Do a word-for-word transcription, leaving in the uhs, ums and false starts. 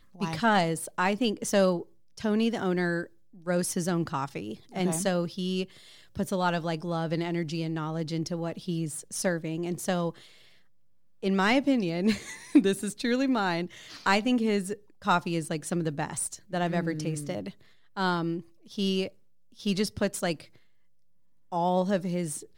Why? Because I think, so Tony, the owner, roasts his own coffee. And okay. so he puts a lot of like love and energy and knowledge into what he's serving. And so in my opinion, this is truly mine, I think his coffee is like some of the best that I've mm. ever tasted. Um, he, he just puts like all of his